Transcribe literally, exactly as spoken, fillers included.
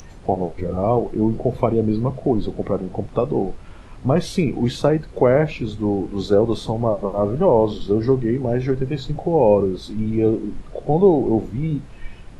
de forma geral, eu faria a mesma coisa, eu compraria um computador. Mas sim, os side quests do, do Zelda são maravilhosos. Eu joguei mais de oitenta e cinco horas e eu, quando eu vi